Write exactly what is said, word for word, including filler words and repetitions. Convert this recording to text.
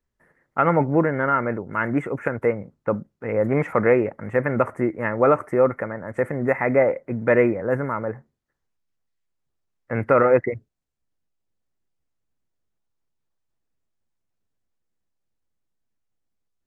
انا مجبور ان انا اعمله، ما عنديش اوبشن تاني. طب هي دي مش حريه، انا شايف ان ده اختي... يعني ولا اختيار كمان، انا شايف ان دي حاجه اجباريه لازم اعملها. انت رايك ايه؟